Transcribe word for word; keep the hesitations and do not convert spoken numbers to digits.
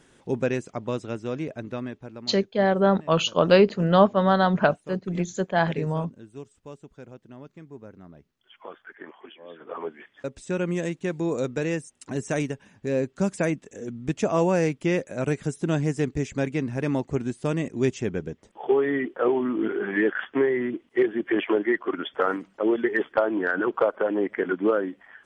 چک کردم آشغالای تو ناف منم رفته تو لیست تحریما. بسیار میایی که بو برای سعید کاک سعید بچه آواه که رکخستنا هزم پیشمرگن هرما کردستان و چه ببد خوی او یخستنی هزی پیشمرگی کردستان اول استانیا لو کاتانی که لدوای